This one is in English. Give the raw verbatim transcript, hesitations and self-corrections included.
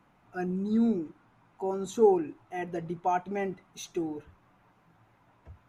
A new console at the department store.